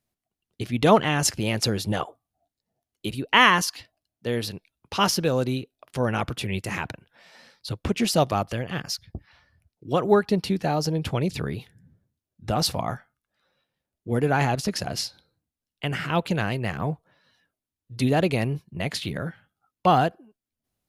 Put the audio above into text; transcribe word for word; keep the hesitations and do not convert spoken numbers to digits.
If you don't ask, the answer is no. If you ask, there's a possibility for an opportunity to happen. So put yourself out there and ask. What worked in two thousand twenty-three thus far? Where did I have success? And how can I now do that again next year, but